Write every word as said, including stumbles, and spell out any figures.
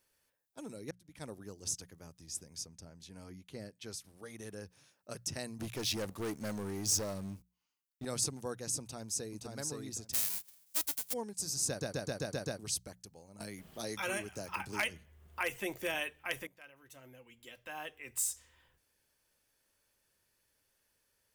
I don't know, you have to be kind of realistic about these things sometimes, you know. You can't just rate it a, a ten because you have great memories. Um, you know, some of our guests sometimes say sometimes the memory is a ten. But the performance is a seven. That, that, that, that, that respectable, and I, I agree and I, with that completely. I, I, I think that I think that every time that we get that, it's